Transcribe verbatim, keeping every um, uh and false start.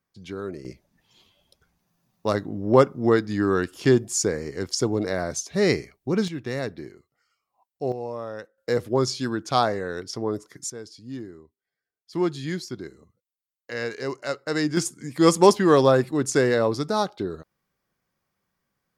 journey, like what would your kids say if someone asked, hey, what does your dad do? Or if once you retire, someone says to you, so what did you used to do? And it, I mean, just because most people are like, would say I was a doctor.